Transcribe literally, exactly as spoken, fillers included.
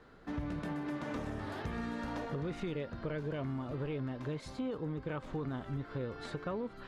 В эфире программа «Время гостей». У микрофона Михаил Соколов.